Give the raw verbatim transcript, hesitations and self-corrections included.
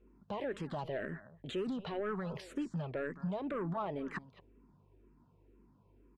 Better together. J D Power ranks Sleep Number number one in